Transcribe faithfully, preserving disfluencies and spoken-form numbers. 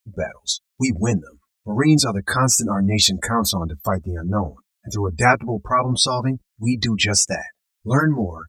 battles. We win them. Marines are the constant our nation counts on to fight the unknown. And through adaptable problem solving, we do just that. Learn more